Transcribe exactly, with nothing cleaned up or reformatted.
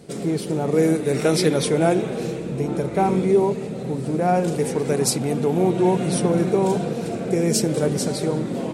Que es una red de alcance nacional de intercambio cultural, de fortalecimiento mutuo y sobre todo de descentralización